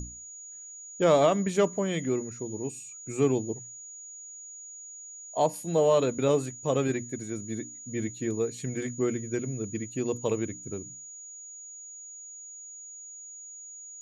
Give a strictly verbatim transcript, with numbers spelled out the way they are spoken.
Ya hem bir Japonya görmüş oluruz. Güzel olur. Aslında var ya birazcık para biriktireceğiz bir, bir iki yıla. Şimdilik böyle gidelim de bir iki yıla para biriktirelim.